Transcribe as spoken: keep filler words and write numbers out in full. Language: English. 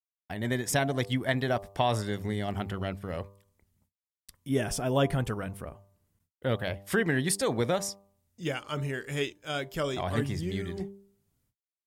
And then it sounded like you ended up positively on Hunter Renfrow. Yes, I like Hunter Renfrow. Okay. Friedman, are you still with us? Yeah, I'm here. Hey, uh, Kelly, oh, I think are he's you... muted.